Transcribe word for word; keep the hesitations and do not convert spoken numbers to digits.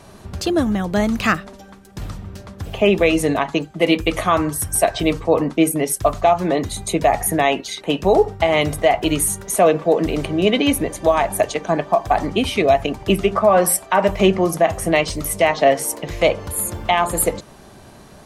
ที่เมืองเมลเบิร์นค่ะ Key reason I think that it becomes such an important business of government to vaccinate people and that it is so important in communities and it's why it's such a kind of hot button issue I think is because other people's vaccination status affects our susceptibility